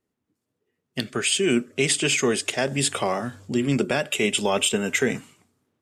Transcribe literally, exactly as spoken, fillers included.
In pursuit, Ace destroys Cadby's car, leaving the Batcage lodged in a tree.